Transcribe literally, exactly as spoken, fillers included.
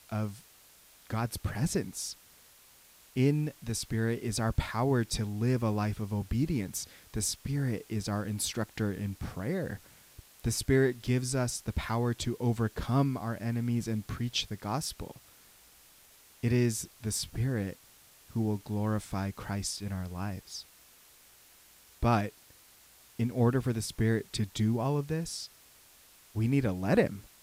of God's presence. In the Spirit is our power to live a life of obedience. The Spirit is our instructor in prayer. The Spirit gives us the power to overcome our enemies and preach the gospel. It is the Spirit who will glorify Christ in our lives. But in order for the Spirit to do all of this, we need to let him.